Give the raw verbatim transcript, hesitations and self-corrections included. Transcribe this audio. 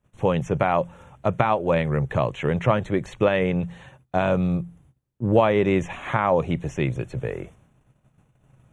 points about about weighing room culture and trying to explain um, why it is how he perceives it to be.